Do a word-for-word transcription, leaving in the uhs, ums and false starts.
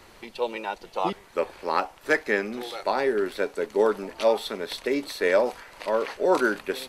He told me not to talk. The plot thickens. Buyers at the Gordon Elson estate sale are ordered to